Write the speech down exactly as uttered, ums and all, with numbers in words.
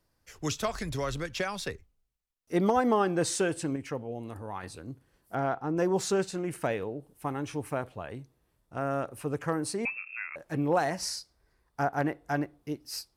was talking to us about Chelsea. In my mind, there's certainly trouble on the horizon, uh, and they will certainly fail financial fair play uh, for the current season, unless, uh, and, it, and it's